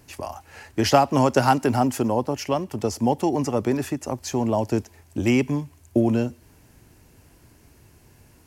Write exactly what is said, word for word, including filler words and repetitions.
war. Wir starten heute Hand in Hand für Norddeutschland und das Motto unserer Benefizaktion lautet Leben ohne